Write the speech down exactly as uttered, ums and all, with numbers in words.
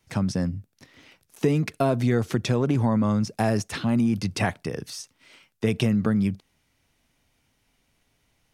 comes in. Think of your fertility hormones as tiny detectives. They can bring you